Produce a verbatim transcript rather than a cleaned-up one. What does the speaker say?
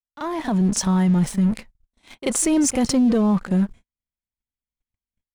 I haven't time, I think. It seems getting darker.